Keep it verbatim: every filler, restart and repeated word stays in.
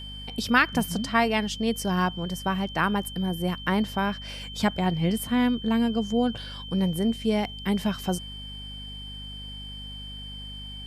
Ich mag das mhm. total gerne, Schnee zu haben und es war halt damals immer sehr einfach. Ich habe ja in Hildesheim lange gewohnt und dann sind wir einfach versucht,